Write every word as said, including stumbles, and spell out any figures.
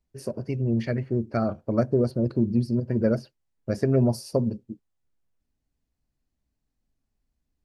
سقطتني ومش عارف ايه وبتاع. طلعت له رسمه، قالت له دي بذمتك ده رسم؟ راسم له مصاصات بت-